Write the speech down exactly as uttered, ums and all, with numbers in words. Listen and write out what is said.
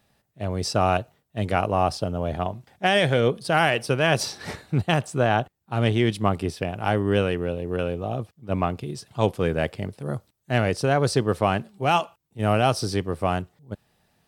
and we saw it and got lost on the way home. Anywho, so all right, so that's that's that. I'm a huge Monkees fan. I really, really, really love the Monkees. Hopefully that came through. Anyway, so that was super fun. Well, you know what else is super fun?